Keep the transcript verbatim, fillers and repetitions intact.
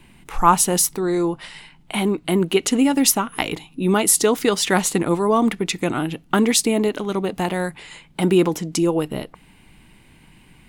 process through and, and get to the other side. You might still feel stressed and overwhelmed, but you're going to understand it a little bit better and be able to deal with it.